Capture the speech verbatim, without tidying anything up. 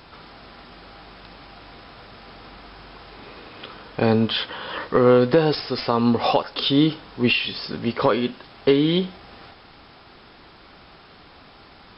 And uh, there's some hotkey which is, we call it A